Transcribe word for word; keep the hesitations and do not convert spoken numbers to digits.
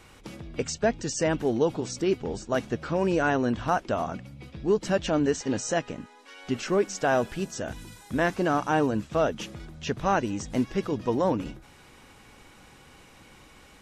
Expect to sample local staples like the Coney Island hot dog, we'll touch on this in a second, Detroit-style pizza, Mackinac Island fudge, chapatis and pickled bologna.